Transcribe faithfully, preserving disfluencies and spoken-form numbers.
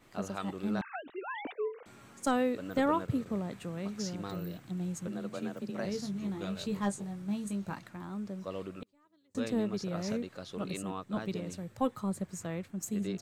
Alhamdulillah. So there are people like Joy who are doing amazing YouTube videos, and you know she has an amazing background. And if you haven't listened to her video, not, listen, not video, sorry, podcast episode from season